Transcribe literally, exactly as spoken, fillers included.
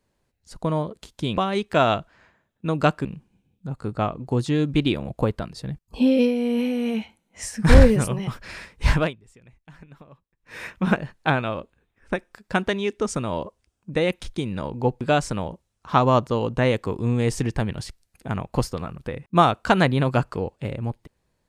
そこの基金パー以下の額額がごじゅうビリオンを超えたんですよね。へー、すごいですね。やばいんですよね。あの、まあ、あの簡単に言うと、その大学基金のごがそのハーバード大学を運営するためのあのコストなので、まあかなりの額を、えー、持って、